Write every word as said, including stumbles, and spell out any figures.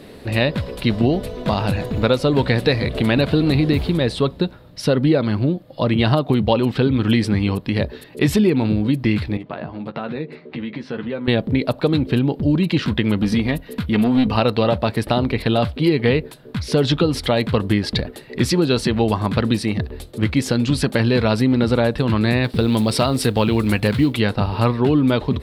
है कि वो बाहर है। दरअसल वो कहते हैं कि मैंने फिल्म नहीं देखी, मैं इस वक्त सर्बिया में हूँ और यहाँ कोई बॉलीवुड फिल्म रिलीज़ नहीं होती है, इसलिए मैं मूवी देख नहीं पाया हूँ। बता दें कि विकी सर्बिया में अपनी अपकमिंग फिल्म उरी की शूटिंग में बिजी हैं। ये मूवी भारत द्वारा पाकिस्तान के खिलाफ किए गए सर्जिकल स्ट्राइक पर बेस्ड है, इसी वजह से वो वहाँ पर बिजी हैं। विकी संजू से पहले राजी में नजर आए थे। उन्होंने फिल्म मसान से बॉलीवुड में डेब्यू किया था। हर रोल में खुद